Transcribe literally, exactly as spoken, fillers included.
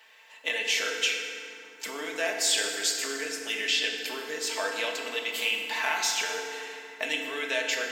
in a church. Through that service, through his leadership, through his heart, he ultimately became pastor and then grew that church